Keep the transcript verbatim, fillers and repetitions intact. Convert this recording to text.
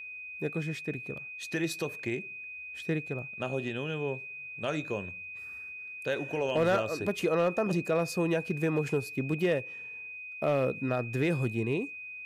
Jakože čtyři kila. čtyři stovky? čtyři kila. Na hodinu nebo na výkon? To je úkolová zásy. Počkej, ona tam říkala, jsou nějaké dvě možnosti. Buď je uh, na dvě hodiny,